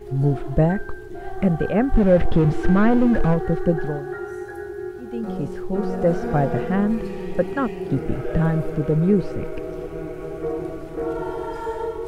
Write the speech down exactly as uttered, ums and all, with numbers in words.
moved back, and the emperor came smiling out of the drawing, leading his hostess by the hand, but not keeping time to the music.